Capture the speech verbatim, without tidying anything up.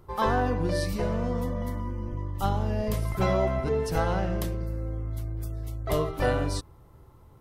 I was young, I felt the tide of past.